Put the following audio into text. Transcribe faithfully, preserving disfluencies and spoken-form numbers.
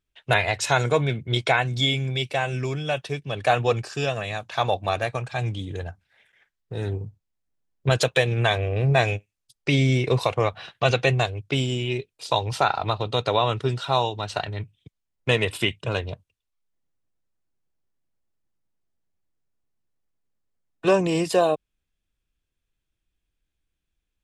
หนังแอกชันก็มีมีการยิงมีการลุ้นระทึกเหมือนการบนเครื่องอะไรครับทำออกมาได้ค่อนข้างดีเลยนะเออมันจะเป็นหนังหนังปีโอ้ยขอโทษครับมันจะเป็นหนังปีสองสามมาคนต้นแต่ว่ามันเพิ่งเข้ามาฉายในในเน็ตฟลิกอะไรเงี้ย เรื่องนี้จะ